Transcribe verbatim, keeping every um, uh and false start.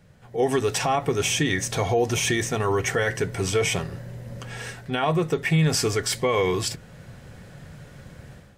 over the top of the sheath to hold the sheath in a retracted position. Now that the penis is exposed,